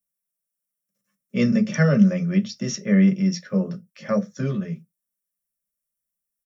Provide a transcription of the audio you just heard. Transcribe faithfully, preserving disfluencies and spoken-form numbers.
In the Karen language, this area is called Kalthuli.